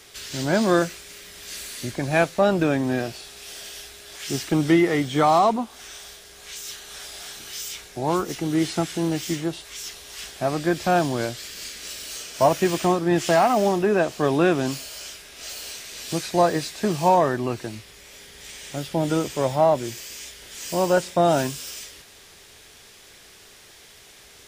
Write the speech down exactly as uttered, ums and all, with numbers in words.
Remember, you can have fun doing this. This can be a job, or it can be something that you just have a good time with. A lot of people come up to me and say, I don't want to do that for a living. Looks like it's too hard looking. I just want to do it for a hobby. Well, that's fine.